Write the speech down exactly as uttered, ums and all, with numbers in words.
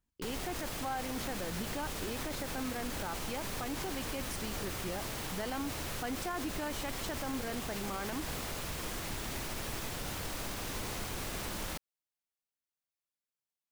एकचत्वारिंशदधिक एकशतं रन् प्राप्य पञ्च विकेट् स्वीकृत्य दलं पञ्चाधिक षट्शतं रन् परिमाणं